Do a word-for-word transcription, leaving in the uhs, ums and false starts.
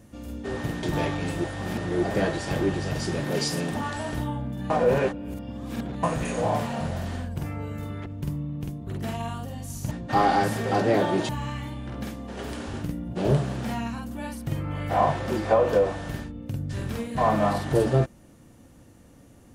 Back in. We kind of just had, we just had to see that play soon. I, I, I think I beat you. No? No, he's held though. Oh no.